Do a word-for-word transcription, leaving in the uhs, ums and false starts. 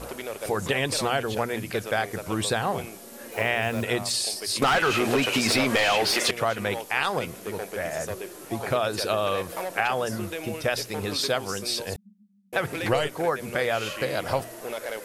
for Dan Snyder wanting to get back at Bruce Allen. And it's Snyder who leaked these emails to try to make Allen look bad because of Allen contesting his severance and having to go to court and pay out his pay out.